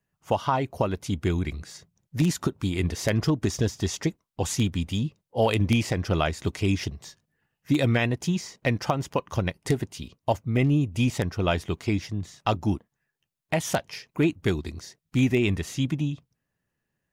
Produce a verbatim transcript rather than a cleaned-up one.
for high-quality buildings. These could be in the Central Business District or C B D or in decentralized locations. The amenities and transport connectivity of many decentralized locations are good. As such, great buildings, be they in the C B D,